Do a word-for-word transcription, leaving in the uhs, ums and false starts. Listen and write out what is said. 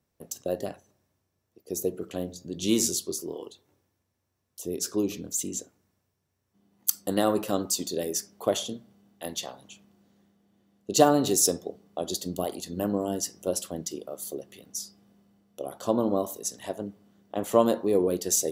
and to their death, because they proclaimed that Jesus was Lord, to the exclusion of Caesar. And now we come to today's question and challenge. The challenge is simple. I just invite you to memorize verse twenty of Philippians. But our commonwealth is in heaven, and from it we await a Savior,